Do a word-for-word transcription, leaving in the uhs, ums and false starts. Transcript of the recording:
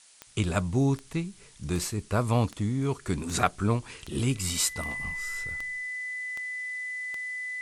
et la beauté de cette aventure que nous appelons l'existence.